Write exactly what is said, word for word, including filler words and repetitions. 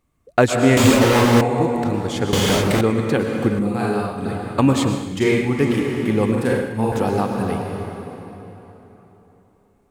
ꯑꯖꯃꯤꯔꯒꯤ ꯑꯋꯥꯡ ꯅꯣꯡꯄꯣꯛ ꯊꯪꯕ ꯁꯔꯨꯛꯇ ꯀꯤꯂꯣꯃꯤꯇꯔ ꯀꯨꯟꯃꯉꯥ ꯂꯥꯞꯅ ꯂꯩ ꯑꯃꯁꯨꯡ ꯖꯣꯏꯄꯨꯔꯗꯒꯤ ꯀꯤꯂꯣꯃꯤꯇꯔ ꯃꯧꯗ꯭ꯔꯥ ꯂꯥꯞꯅ ꯂꯩ꯫